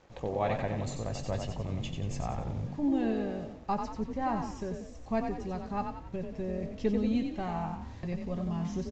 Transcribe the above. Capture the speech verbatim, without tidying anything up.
într-o oarecare măsură a situației economice din țară. Cum ați putea să scoateți la capăt chinuita reforma justiției?